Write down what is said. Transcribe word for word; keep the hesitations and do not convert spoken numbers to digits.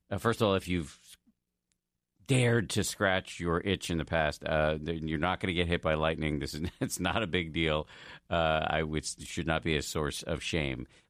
Uh, first of all, if you've dared to scratch your itch in the past, uh, you're not going to get hit by lightning. This is it's not a big deal. Uh, I it should not be a source of shame.